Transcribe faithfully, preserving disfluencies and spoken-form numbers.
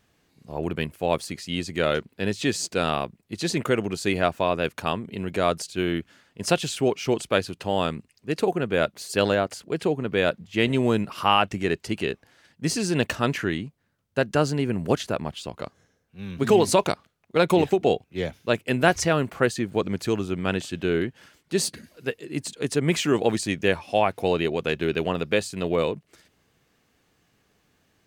I would have been five, six years ago. And it's just uh, it's just incredible to see how far they've come in regards to, in such a short, short space of time, they're talking about sellouts. We're talking about genuine, hard to get a ticket. This is in a country that doesn't even watch that much soccer. Mm. We call it soccer. We don't call yeah. it football. Yeah. Like, and that's how impressive what the Matildas have managed to do. Just, it's it's a mixture of, obviously, they're high quality at what they do. They're one of the best in the world.